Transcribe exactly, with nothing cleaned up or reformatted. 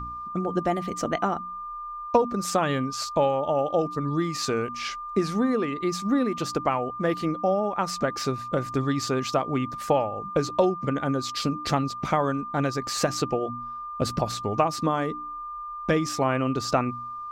and what the benefits of it are. Open science or, or open research is really, it's really just about making all aspects of, of the research that we perform as open and as tr- transparent and as accessible as possible. That's my baseline understanding.